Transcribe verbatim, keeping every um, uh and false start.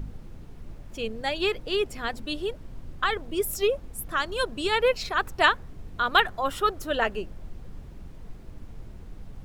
চেন্নাইয়ের এই ঝাঁঝবিহীন আর বিশ্রী স্থানীয় বিয়ারের স্বাদটা আমার অসহ্য লাগে।